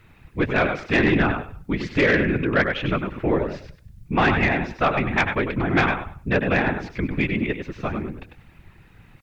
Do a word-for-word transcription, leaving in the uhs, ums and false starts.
Without standing up, we stared in the direction of the forest, my hand stopping halfway to my mouth, Ned Land's completing its assignment.